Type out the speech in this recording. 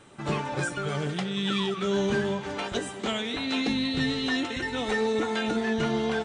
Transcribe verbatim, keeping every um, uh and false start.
استعينوا استعينوا